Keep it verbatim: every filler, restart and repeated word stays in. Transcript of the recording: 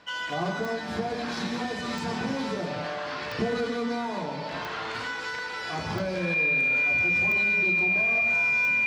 Antoine Fay Chinoise qui s'impose pour le moment après, après trois minutes de combat.